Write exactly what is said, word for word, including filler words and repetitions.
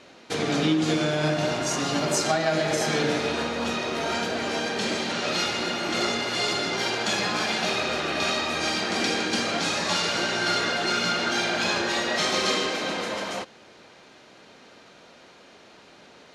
Ulrike, sicherer Zweierwechsel.